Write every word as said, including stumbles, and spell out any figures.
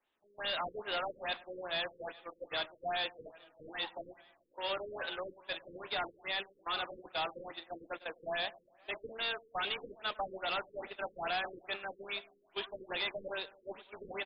आगे से ज़्यादा खैर को है छोड़ कर जा चुका है इस समय, और लोग परेशानी के हालत में पान अपने डाल रहे हैं जिसका निकल सकता है, लेकिन पानी को इतना पानी ज़्यादा की तरफ आ रहा है, मुमकिन न कोई कुछ लगेगा और